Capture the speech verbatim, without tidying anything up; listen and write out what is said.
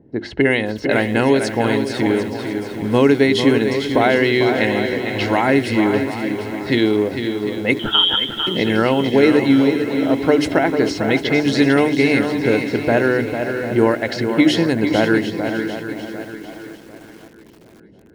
experience, and I know it's going to motivate you and inspire you and drive you to make in your own way that you approach practice, to make changes in your own game, to, to better your execution and to better